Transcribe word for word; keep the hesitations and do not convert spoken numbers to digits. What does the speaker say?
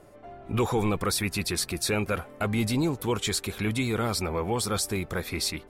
Духовно-просветительский центр объединил творческих людей разного возраста и профессий.